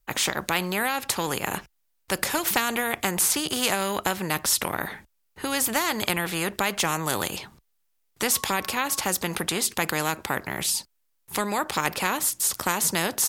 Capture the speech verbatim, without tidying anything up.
lecture by Nirav Tolia, the co-founder and C E O of Nextdoor, who is then interviewed by John Lilly. This podcast has been produced by Greylock Partners. For more podcasts, class notes,